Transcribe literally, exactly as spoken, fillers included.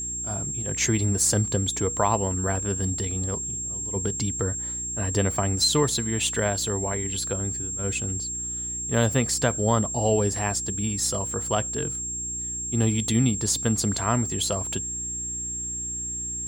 um, you know, treating the symptoms to a problem rather than digging a, you know, a little bit deeper and identifying the source of your stress or why you're just going through the motions. You know, I think step one always has to be self-reflective. You know, you do need to spend some time with yourself to